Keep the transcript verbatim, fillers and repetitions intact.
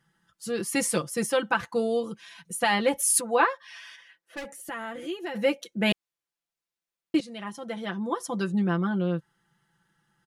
C'est ça, c'est ça le parcours. Ça allait de soi. Fait que ça arrive avec... ben les générations derrière moi sont devenues mamans, là.